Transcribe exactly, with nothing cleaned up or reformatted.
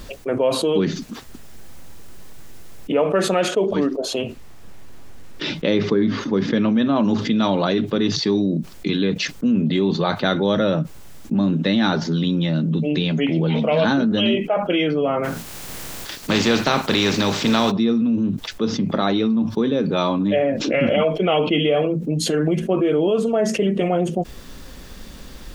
O negócio... Pois. E é um personagem que eu curto, foi. assim. É, e foi, foi fenomenal. No final lá ele pareceu... Ele é tipo um deus lá que agora mantém as linhas do Sim, tempo alinhadas, né? Ele tá preso lá, né? Mas ele tá preso, né? O final dele, não, tipo assim, pra ele não foi legal, né? É, é, é um final que ele é um, um ser muito poderoso, mas que ele tem uma responsabilidade